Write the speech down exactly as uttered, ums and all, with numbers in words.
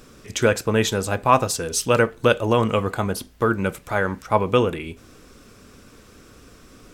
a true explanation as a hypothesis, let, let alone overcome its burden of prior probability.